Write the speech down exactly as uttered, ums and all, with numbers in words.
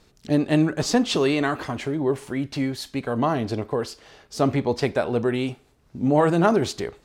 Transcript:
And, and essentially, in our country, we're free to speak our minds. And of course, some people take that liberty more than others do.